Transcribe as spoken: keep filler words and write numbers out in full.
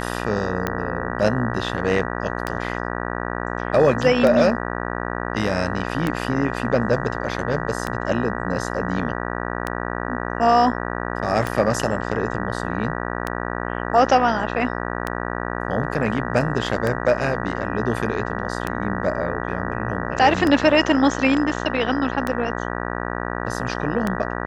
في بند شباب اكتر، او اجيب زي مين؟ بقى يعني في في في بندات بتبقى شباب بس بتقلد ناس قديمة. اه. فعارفة مثلا فرقة المصريين، اه طبعا عارفاه. ممكن اجيب بند شباب بقى بيقلدوا فرقة المصريين بقى وبيعملوا لهم انت عارف اغاني ان وكده. فرقة المصريين لسه بيغنوا لحد دلوقتي؟ بس مش كلهم بقى.